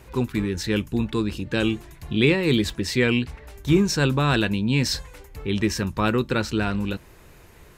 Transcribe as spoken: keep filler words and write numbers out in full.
Confidencial punto digital, lea el especial ¿Quién salva a la niñez? El desamparo tras la anulación.